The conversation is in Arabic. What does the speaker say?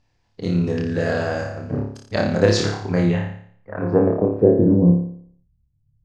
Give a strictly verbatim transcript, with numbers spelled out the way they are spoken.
إن ال يعني المدارس الحكومية يعني زي ما يكون فيها تنوُّع.